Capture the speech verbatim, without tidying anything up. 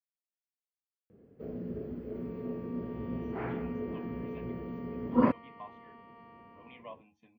Oscar, Roni Robinson,